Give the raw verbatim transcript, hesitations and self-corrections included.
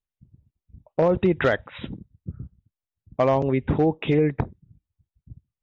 All the tracks, along with Who Killed